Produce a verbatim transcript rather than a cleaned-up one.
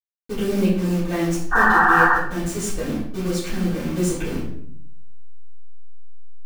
Quickly making a glance pointedly at the Franciscan, who was trembling visibly.